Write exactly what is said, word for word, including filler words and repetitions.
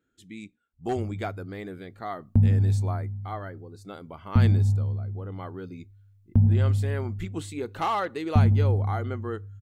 be boom, we got the main event card, and it's like, all right, well, it's nothing behind this though. Like, what am I really? You know what I'm saying? When people see a card, they be like, yo, I remember